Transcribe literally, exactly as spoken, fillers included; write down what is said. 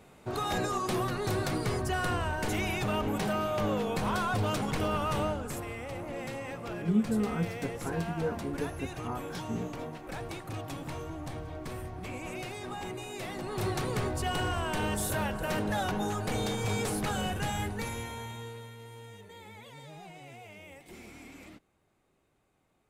Lieber als Verteidiger unter Vertrag steht.